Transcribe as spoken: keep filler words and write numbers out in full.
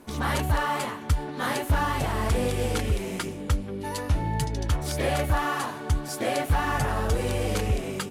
My fire, my fire, eh. Stay far, stay far away.